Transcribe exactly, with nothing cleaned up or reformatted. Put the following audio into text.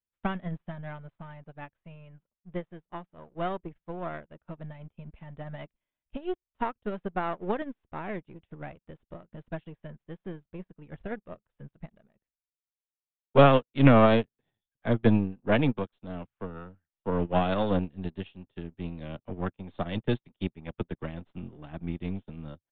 front and center on the science of vaccines. This is also well before the COVID nineteen pandemic. Can you talk to us about what inspired you to write this book, especially since this is basically your third book since the pandemic? Well, you know, I, I've been writing books now for, for a while, and in addition to being a, a working scientist and keeping up with the grants and the lab meetings and the